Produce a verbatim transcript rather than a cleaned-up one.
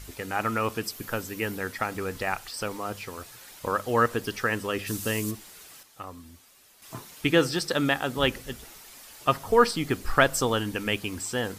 Again, I don't know if it's because, again, they're trying to adapt so much, or or, or if it's a translation thing. Um, because just, ima- like, of course you could pretzel it into making sense,